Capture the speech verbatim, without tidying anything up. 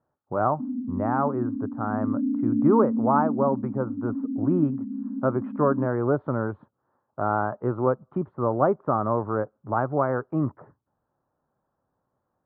Well, now is the time to do it. Why? Well, because this League of Extraordinary Listeners uh, is what keeps the lights on over at Livewire Incorporated.